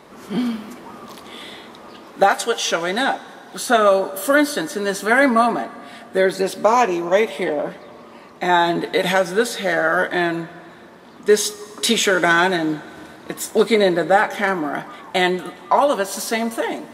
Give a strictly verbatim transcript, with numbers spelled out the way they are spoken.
That's what's showing up. So, for instance, in this very moment, there's this body right here, and it has this hair and this t-shirt on, and it's looking into that camera, and all of it's the same thing.